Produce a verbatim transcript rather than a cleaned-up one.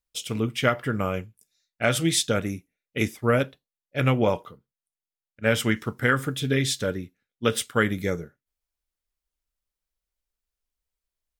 to Luke chapter nine as we study a threat and a welcome. And as we prepare for today's study, let's pray together.